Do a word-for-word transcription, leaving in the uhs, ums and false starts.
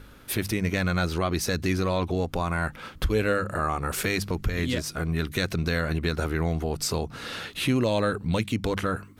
fifteen again, and as Robbie said, these will all go up on our Twitter or on our Facebook pages, yeah. and you'll get them there and you'll be able to have your own votes. So Hugh Lawler, Mikey Butler,